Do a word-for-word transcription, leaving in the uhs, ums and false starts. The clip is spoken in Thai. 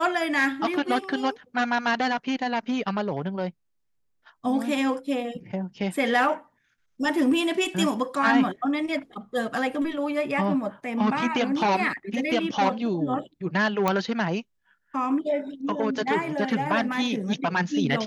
ถเลยนะเอารีบขึ้นรวิ่งวิ่งถขึ้นรถมามามาได้แล้วพี่ได้แล้วพี่เอามาโหลนึงเลยโอโอ้เคยโอเคโอเคโอเคเสร็จแล้วมาถึงพี่นะพี่เตรียมอุปกใช่รณ์หมดแล้วนั่นเนี่ยตอบเติบอะไรก็ไม่รู้เยอะแยะโอ้ไปหมดเต็มโอ้พี่บ้านเตรียมพร้อมแล้วเนี่ยเดี๋ยวพี่เตรียมจะได้รีบพร้อมอยู่ลงขึ้นรถอยู่หน้ารั้วแล้วใช่ไหม อยู่หน้ารั้วเลยพี่โอ้โอ้จะถึงได้เลจะถึงยได้เลยมาบ้านพี่ถึงแล้วอีกประมาณพี่รีบลสี่นาที